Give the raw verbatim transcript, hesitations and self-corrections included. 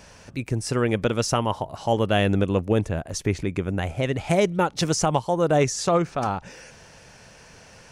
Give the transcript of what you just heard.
You're considering a bit of a summer ho- holiday in the middle of winter, especially given they haven't had much of a summer holiday so far.